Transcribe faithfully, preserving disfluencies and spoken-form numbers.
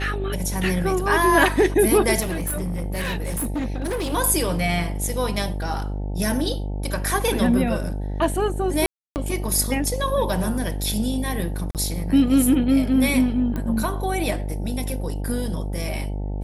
なんかチャンネル名とか、ああ、全然大丈夫です。全然大丈夫です。でもいますよね。すごいなんか、闇っていうか影の部分。あ、そうそうそう。ね、結構そっちの方がなんなら気になるかもしれないですね。ね、あの観光エリアってみんな結構行くので、